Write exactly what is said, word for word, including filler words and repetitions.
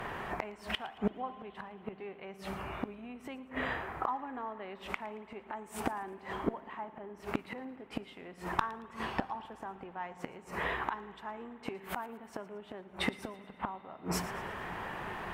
is try, what we're trying to do is we're using our knowledge trying to understand what happens between the tissues and the ultrasound devices and trying to find a solution to solve the problems.